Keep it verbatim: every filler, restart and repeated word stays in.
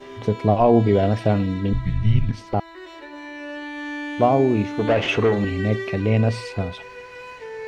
تطلعوا بيبقى مثلا من بالليل الساعة، يطلعوا ويشوفوا بقى الشروق من هناك. كان ليا ناس